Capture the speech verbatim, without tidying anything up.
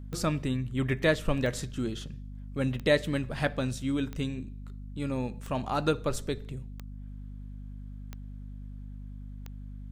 something, you detach from that situation. When detachment happens, you will think, you know, from other perspective.